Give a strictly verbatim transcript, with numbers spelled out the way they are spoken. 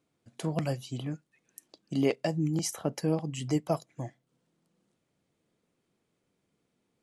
Tour-la-Ville, il est administrateur du département.